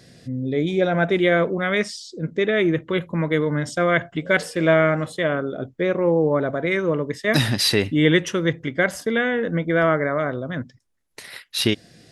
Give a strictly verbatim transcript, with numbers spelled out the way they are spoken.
Leía la materia una vez entera y después como que comenzaba a explicársela, no sé, al, al perro o a la pared o a lo que sea, Sí, y el hecho de explicársela me quedaba grabada en la mente. sí.